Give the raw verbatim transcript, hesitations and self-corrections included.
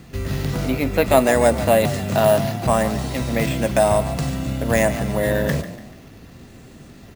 You can click on their website uh, to find information about the ramp and where